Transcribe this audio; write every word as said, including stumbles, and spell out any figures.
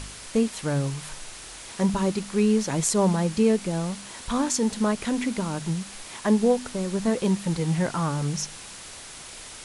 They throve, and by degrees I saw my dear girl pass into my country garden and walk there with her infant in her arms.